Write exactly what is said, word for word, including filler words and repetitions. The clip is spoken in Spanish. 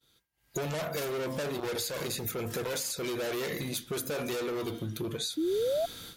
Una Europa diversa y sin fronteras, solidaria y dispuesta al diálogo de culturas.